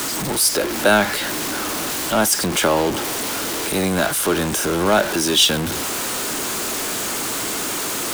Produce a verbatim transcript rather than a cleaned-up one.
We'll step back, nice controlled, getting that foot into the right position.